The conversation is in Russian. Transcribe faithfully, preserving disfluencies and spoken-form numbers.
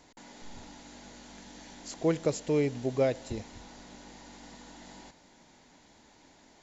сколько стоит бугатти